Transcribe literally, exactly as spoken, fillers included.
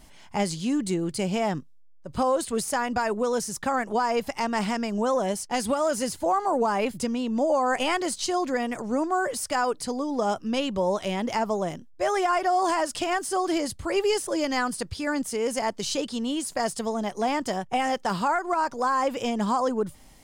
as you do to him. The post was signed by Willis's current wife, Emma Hemming Willis, as well as his former wife, Demi Moore, and his children, Rumor, Scout, Tallulah, Mabel, and Evelyn. Billy Idol has canceled his previously announced appearances at the Shaky Knees Festival in Atlanta and at the Hard Rock Live in Hollywood,